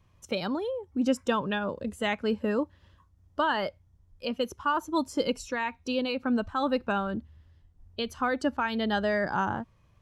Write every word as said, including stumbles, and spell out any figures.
family. We just don't know exactly who. But if it's possible to extract D N A from the pelvic bone, it's hard to find another uh,